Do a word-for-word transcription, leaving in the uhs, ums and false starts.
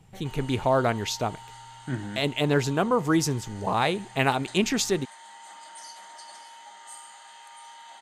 can be hard on your stomach. Mm-hmm. And and there's a number of reasons why, and I'm interested